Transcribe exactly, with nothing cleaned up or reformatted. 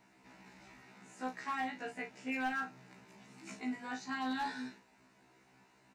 So kalt, dass der Kleber in dieser Schale